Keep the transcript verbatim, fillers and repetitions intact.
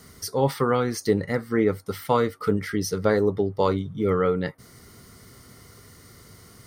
It is authorized in every of the five countries available by Euronext.